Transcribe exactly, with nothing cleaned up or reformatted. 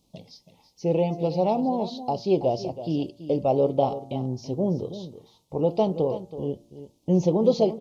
Si reemplazáramos a ciegas aquí, el valor da en segundos. Por lo tanto, en segundos